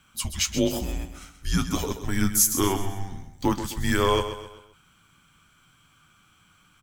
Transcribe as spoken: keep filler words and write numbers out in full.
zugesprochen wird. Da hat man jetzt ähm, deutlich mehr